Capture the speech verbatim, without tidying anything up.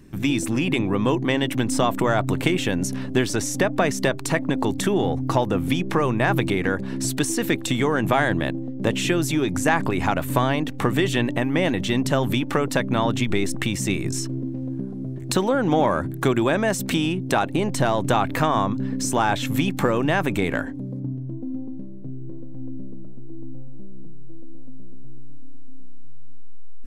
These leading remote management software applications, there's a step-by-step technical tool called the vPro Navigator specific to your environment that shows you exactly how to find, provision, and manage Intel vPro technology-based P Cs. To learn more, go to m s p dot intel dot com slash vPro Navigator.